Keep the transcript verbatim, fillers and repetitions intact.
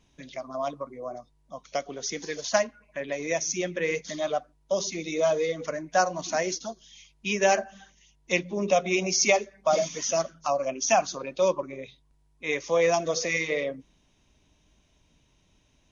del carnaval, porque bueno, obstáculos siempre los hay, pero la idea siempre es tener la posibilidad de enfrentarnos a eso y dar el puntapié inicial para empezar a organizar, sobre todo porque eh, fue dándose